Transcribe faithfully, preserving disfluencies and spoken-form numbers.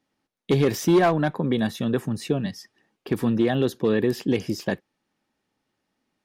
Ejercía una combinación de funciones, que fundían los poderes legislativo,